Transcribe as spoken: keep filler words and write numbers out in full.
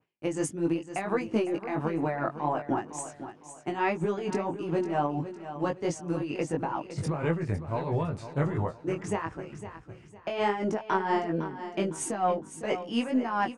is this movie, Everything Everywhere All at Once. And I really don't even know what this movie is about. It's about everything, all at once, everywhere. Exactly. And um, and so, but even not